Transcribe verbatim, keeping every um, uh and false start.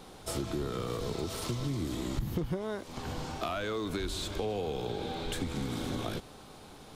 The girl for me. I owe this all to you. I